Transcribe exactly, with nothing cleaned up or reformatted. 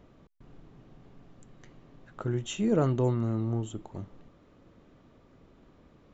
включи рандомную музыку